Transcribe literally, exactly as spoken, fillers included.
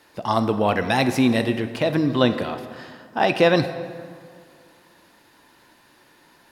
The On the Water magazine editor, Kevin Blinkoff. Hi, Kevin.